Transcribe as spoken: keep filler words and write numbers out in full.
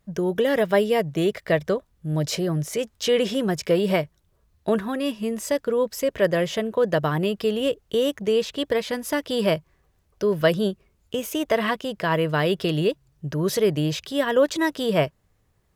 दोगला रवैया देखकर तो मुझे उनसे चिढ़ ही मच गई है। उन्होंने हिंसक रूप से प्रदर्शन को दबाने के लिए एक देश की प्रशंसा की है, तो वहीं इसी तरह की कार्रवाई के लिए दूसरे देश की आलोचना की है।